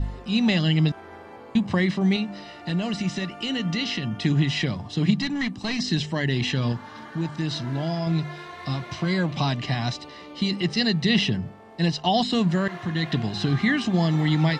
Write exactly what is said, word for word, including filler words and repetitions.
emailing him, you pray for me. And notice he said, in addition to his show. So he didn't replace his Friday show with this long uh, prayer podcast. He, it's in addition, and it's also very predictable. So here's one where you might